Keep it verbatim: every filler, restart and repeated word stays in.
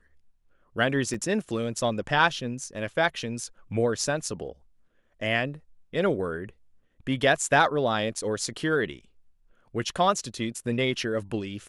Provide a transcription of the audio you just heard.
renders its influence on the passions and affections more sensible, and, in a word, begets that reliance or security, which constitutes the nature of belief